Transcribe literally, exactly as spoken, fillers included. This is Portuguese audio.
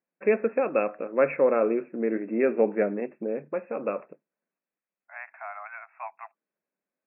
A criança se adapta. Vai chorar ali os primeiros dias, obviamente, né? Mas se adapta. É, cara, olha só, pra